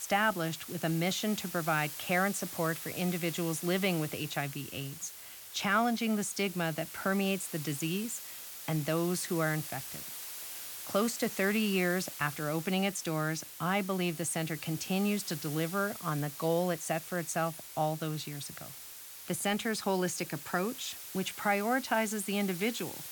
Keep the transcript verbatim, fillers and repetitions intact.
established with a mission to provide care and support for individuals living with H I V AIDS, challenging the stigma that permeates the disease and those who are infected. Close to thirty years after opening its doors, I believe the center continues to deliver on the goal it set for itself all those years ago. The center's holistic approach, which prioritizes the individual